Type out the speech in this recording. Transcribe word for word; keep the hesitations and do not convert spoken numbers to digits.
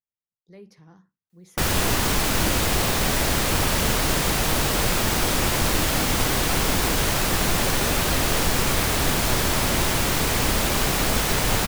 Later, we said